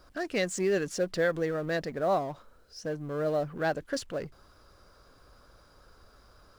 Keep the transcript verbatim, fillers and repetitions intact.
"I can't see that it's so terribly romantic at all," said Marilla rather crisply.